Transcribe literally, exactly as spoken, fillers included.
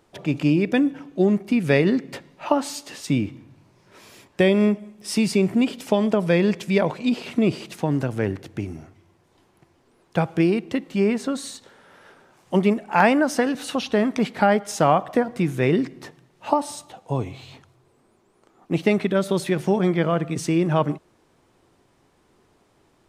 gegeben und die Welt hasst sie. Denn sie sind nicht von der Welt, wie auch ich nicht von der Welt bin. Da betet Jesus und in einer Selbstverständlichkeit sagt er, die Welt hasst euch. Und ich denke, das, was wir vorhin gerade gesehen haben,